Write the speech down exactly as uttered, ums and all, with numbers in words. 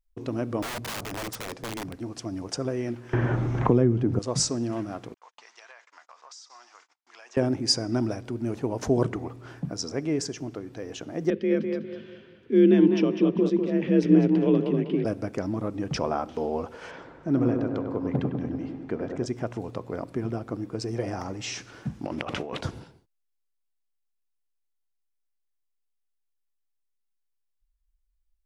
Ebben a nyolcvanhét végén, vagy nyolcvannyolc elején, akkor leültünk az asszonnyal, mert ott két gyerek, meg az asszony, hogy mi legyen, hiszen nem lehet tudni, hogy hova fordul ez az egész, és mondta, hogy teljesen egyetért. Ő nem csatlakozik ehhez, mert valakinek életbe kell maradni a családból. Nem lehetett akkor még tudni, hogy mi következik. Hát voltak olyan példák, amikor ez egy reális mondat volt.